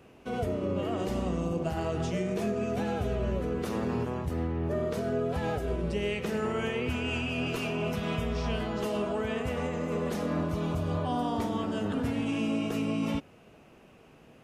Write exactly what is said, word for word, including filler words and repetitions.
About you, decorations of red on the green.